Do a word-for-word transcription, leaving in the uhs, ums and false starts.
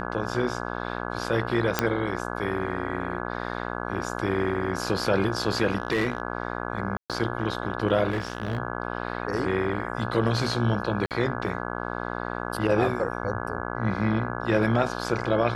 Entonces, pues hay que ir a hacer este este social, socialité en círculos culturales, ¿no? Okay. Eh, y conoces un montón de gente. Y, ade- ah, perfecto. Uh-huh. Y además, pues el trabajo